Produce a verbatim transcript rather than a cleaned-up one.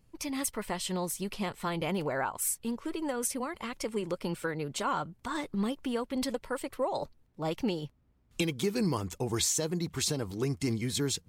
LinkedIn has professionals you can't find anywhere else, including those who aren't actively looking for a new job, but might be open to the perfect role, like me. In a given month, over seventy percent of LinkedIn users